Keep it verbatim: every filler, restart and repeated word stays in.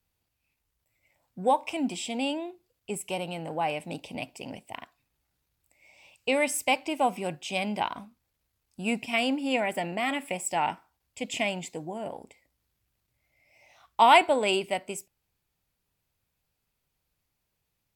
What conditioning is getting in the way of me connecting with that? Irrespective of your gender, you came here as a manifester to change the world. I believe that this